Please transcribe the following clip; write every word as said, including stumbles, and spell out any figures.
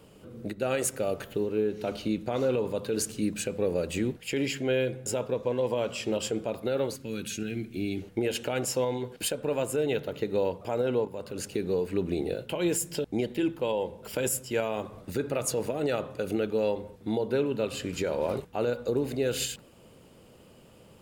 Gdańska, który taki panel obywatelski przeprowadził. Chcieliśmy zaproponować naszym partnerom społecznym i mieszkańcom przeprowadzenie takiego panelu obywatelskiego w Lublinie. To jest nie tylko kwestia wypracowania pewnego modelu dalszych działań, ale również